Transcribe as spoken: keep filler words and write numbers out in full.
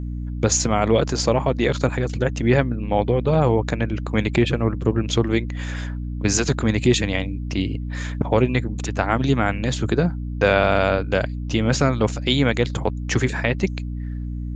بس مع الوقت الصراحة دي أكتر حاجة طلعت بيها من الموضوع ده، هو كان الكوميونيكيشن والبروبلم سولفينج، بالذات الكوميونيكيشن. يعني انت حوار انك بتتعاملي مع الناس وكده، ده ده انت مثلا لو في اي مجال تحط تشوفيه في حياتك،